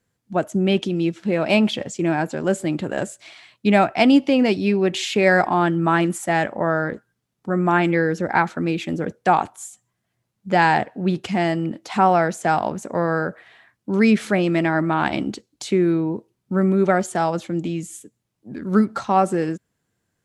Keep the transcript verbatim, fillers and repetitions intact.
what's making me feel anxious, you know, as they're listening to this. You know, anything that you would share on mindset or reminders or affirmations or thoughts that we can tell ourselves or reframe in our mind to remove ourselves from these root causes.